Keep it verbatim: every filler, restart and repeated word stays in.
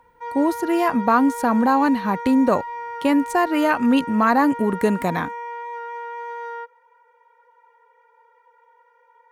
ᱠᱳᱥ ᱨᱮᱭᱟᱜ ᱵᱟᱝ ᱥᱟᱸᱵᱽᱲᱟᱣᱟᱱ ᱦᱟᱹᱴᱤᱧ ᱫᱚ ᱠᱮᱱᱥᱟᱨ ᱨᱮᱭᱟᱜ ᱢᱤᱫ ᱢᱟᱨᱟᱝ ᱩᱨᱜᱟᱹᱱ ᱠᱟᱱᱟ ᱾